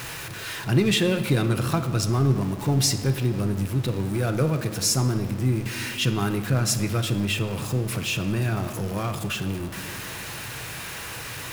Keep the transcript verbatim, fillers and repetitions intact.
אני משער כי המרחק בזמן ובמקום סיפק לי בנדיבות הראויה לא רק את הסם הנגדי שמעניקה הסביבה של מישור החוף על שמע, אורה, חושניות.